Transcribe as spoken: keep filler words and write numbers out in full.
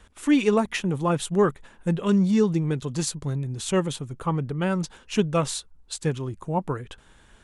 Free election of life's work and unyielding mental discipline in the service of the common demands should thus steadily cooperate.